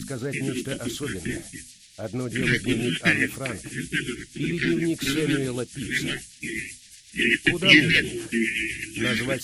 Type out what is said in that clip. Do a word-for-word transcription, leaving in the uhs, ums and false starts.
сказать нечто особенное. Одно дело дневник Анны Франк или дневник Сэмюэла Пикса. Куда мне до них? Назвать